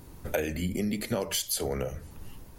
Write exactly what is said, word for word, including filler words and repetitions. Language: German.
Aldi in die Knautschzone.